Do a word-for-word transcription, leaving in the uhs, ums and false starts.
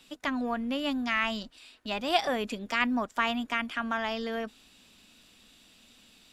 ไม่กังวลได้ยังไงอย่าได้เอ่ยถึงการหมดไฟในการทำอะไรเลย